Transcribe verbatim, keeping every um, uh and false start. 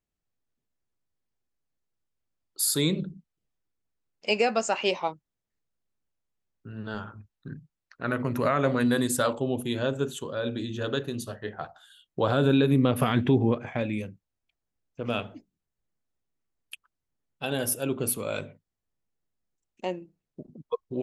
الصين. إجابة صحيحة. نعم. أنا كنت أعلم أنني سأقوم في هذا السؤال بإجابة صحيحة، وهذا الذي ما فعلته حاليا. تمام. أنا أسألك سؤال. أن-